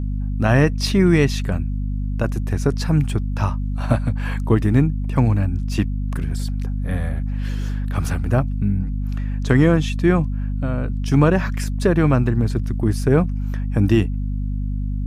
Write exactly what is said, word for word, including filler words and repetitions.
나의 치유의 시간, 따뜻해서 참 좋다. 골디는 평온한 집, 그러셨습니다. 예, 감사합니다. 음, 정혜연 씨도요, 어, 주말에 학습 자료 만들면서 듣고 있어요. 현디,